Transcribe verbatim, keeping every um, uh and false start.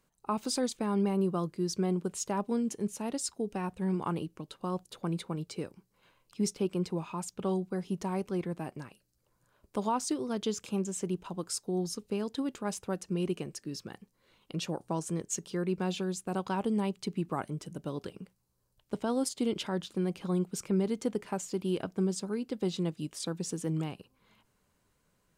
Officers found Manuel Guzman with stab wounds inside a school bathroom on April twelfth, twenty twenty-two. He was taken to a hospital where he died later that night. The lawsuit alleges Kansas City Public Schools failed to address threats made against Guzman and shortfalls in its security measures that allowed a knife to be brought into the building. The fellow student charged in the killing was committed to the custody of the Missouri Division of Youth Services in May.